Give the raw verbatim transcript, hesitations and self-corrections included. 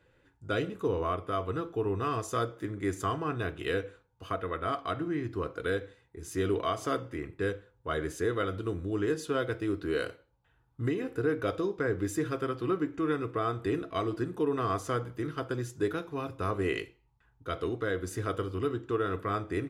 දෛනිකව වාර්තා වන කොරෝනා ආසාදිතයින්ගේ සාමාන්‍යගිය පහට වඩා අඩු විය යුතු අතර ඒ සියලු ආසාදිතයින්ට වෛරසය වැළඳුණු මූලය සොයාගත යුතුය. මේ අතර ගත වූ පැය විසිහතර තුළ වික්ටෝරියානු ප්‍රාන්තයෙන් අලුතින් කොරෝනා ආසාදිතයින් හතළිස් දෙකක් වාර්තා වේ. ගත වූ පැය විසිහතර තුළ වික්ටෝරියානු ප්‍රාන්තයෙන්